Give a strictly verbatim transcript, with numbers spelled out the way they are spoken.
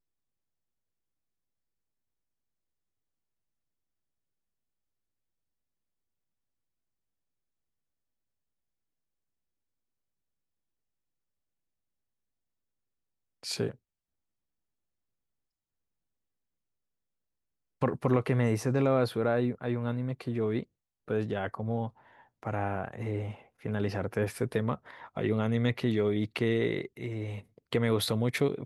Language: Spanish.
Sí. Por, por lo que me dices de la basura, hay, hay un anime que yo vi, pues ya como para eh, finalizarte este tema, hay un anime que yo vi que, eh, que me gustó mucho,